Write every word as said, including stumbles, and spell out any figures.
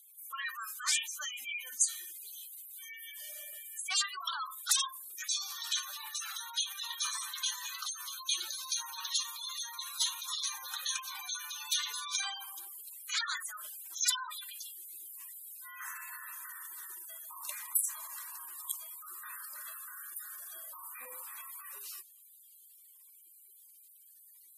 Whatever place that it is. Samuel! Come on, Zoe. Show me what you can do.